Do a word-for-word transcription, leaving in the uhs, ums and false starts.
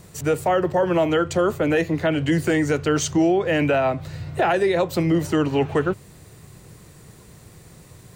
the fire department on their turf, and they can kind of do things at their school. And, uh, yeah, I think it helps them move through it a little quicker.